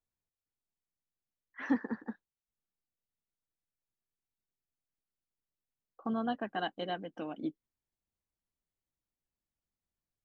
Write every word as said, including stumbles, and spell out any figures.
この中から選べとは言っ